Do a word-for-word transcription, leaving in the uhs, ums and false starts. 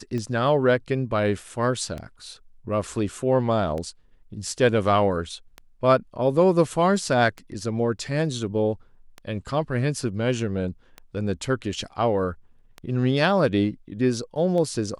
is now reckoned by farsakhs, roughly four miles, instead of hours. But although the farsakh is a more tangible and comprehensive measurement than the Turkish hour, in reality it is almost as